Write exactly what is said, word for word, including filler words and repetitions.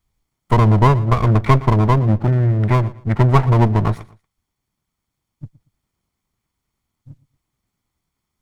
في رمضان لا، المكان في رمضان بيكون جامد، بيكون زحمة جدا أصلا.